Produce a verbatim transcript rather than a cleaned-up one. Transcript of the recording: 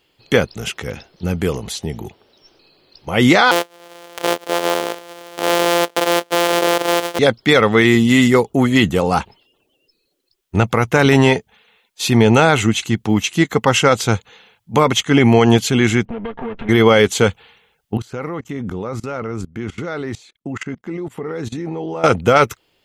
Пятнышко на белом снегу. Моя! Я первая ее увидела. На проталине семена, жучки-паучки копошатся, бабочка-лимонница лежит на боку, отогревается. У сороки глаза разбежались, уши клюв разинула, да